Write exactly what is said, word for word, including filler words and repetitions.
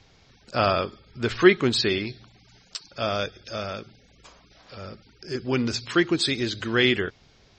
uh, the frequency, uh, uh, uh, it, when the frequency is greater,